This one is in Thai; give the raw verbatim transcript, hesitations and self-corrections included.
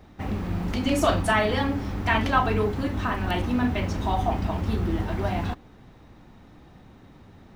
จริงๆสนใจเรื่องการที่เราไปดูพืชพันธุ์อะไรที่มันเป็นเฉพาะของท้องถิ่นอยู่แล้วด้วยค่ะ